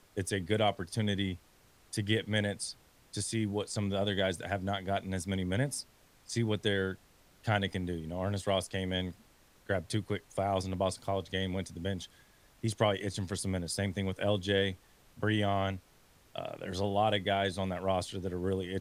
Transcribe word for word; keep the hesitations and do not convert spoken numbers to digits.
it's a good opportunity to get minutes, to see what some of the other guys that have not gotten as many minutes, see what they're kind of can do. You know, Ernest Ross came in, grabbed two quick fouls in the Boston College game, went to the bench. He's probably itching for some minutes. Same thing with L J, Breon. Uh, there's a lot of guys on that roster that are really